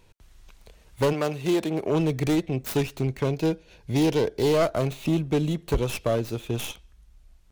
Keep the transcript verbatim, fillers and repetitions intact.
Wenn man Hering ohne Gräten züchten könnte, wäre er ein viel beliebterer Speisefisch.